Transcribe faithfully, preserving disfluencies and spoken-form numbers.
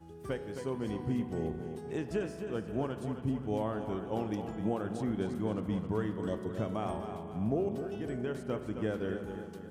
affected so many people. It's just like one or two people aren't the only one or two that's going to be brave enough to come out. More getting their stuff together.